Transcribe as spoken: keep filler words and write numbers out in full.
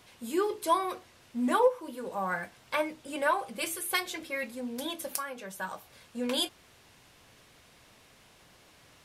You don't know who you are. And, you know, this ascension period, you need to find yourself. You need